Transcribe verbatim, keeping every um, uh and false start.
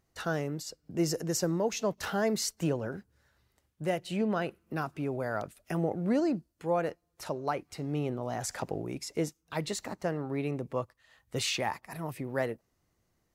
times, this, this emotional time stealer that you might not be aware of. And what really brought it to light to me in the last couple of weeks is I just got done reading the book, The Shack. I don't know if you read it.